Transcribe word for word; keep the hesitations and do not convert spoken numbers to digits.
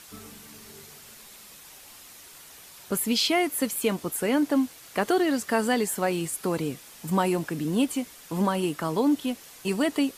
Посвящается всем пациентам, которые рассказали свои истории в моем кабинете, в моей колонке и в этой